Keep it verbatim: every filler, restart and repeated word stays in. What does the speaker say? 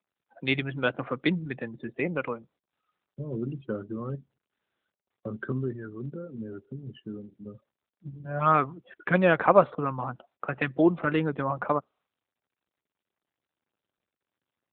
Nee, die müssen wir erst noch verbinden mit dem System da drüben. Ja, will ich ja gar nicht. Dann können wir hier runter? Ne, wir können nicht hier runter. Ja, wir können ja Covers drüber machen. Du kannst den Boden verlegen und wir machen Covers.